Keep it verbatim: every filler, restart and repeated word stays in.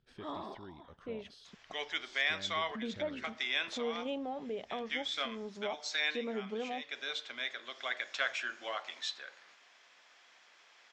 fifty-three across. Go through the bandsaw. We're just going to cut the ends off and do some belt sanding on the shank of this to make it look like a textured walking stick.